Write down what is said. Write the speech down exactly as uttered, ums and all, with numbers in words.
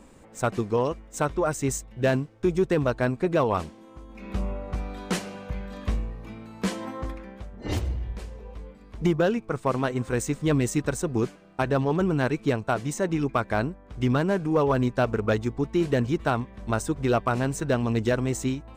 satu gol, satu assist, dan tujuh tembakan ke gawang. Di balik performa impresifnya Messi tersebut, ada momen menarik yang tak bisa dilupakan, di mana dua wanita berbaju putih dan hitam masuk di lapangan sedang mengejar Messi.